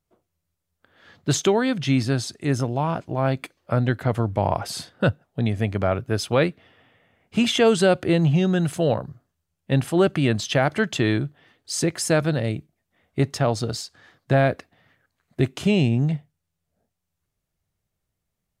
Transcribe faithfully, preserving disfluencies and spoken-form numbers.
The story of Jesus is a lot like Undercover Boss, when you think about it this way. He shows up in human form. In Philippians chapter two, six, seven, eight, it tells us that the king